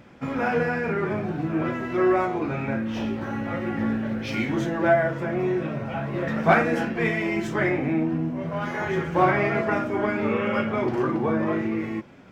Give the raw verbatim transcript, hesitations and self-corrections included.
That letter with the rambling that she, she was a rare thing, fine as a bee's wing, so fine a breath of wind might blow her away.